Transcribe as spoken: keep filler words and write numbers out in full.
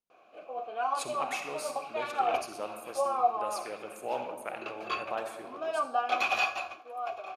Zum Abschluss möchte ich zusammenfassen, dass wir Reformen und Veränderungen herbeiführen müssen.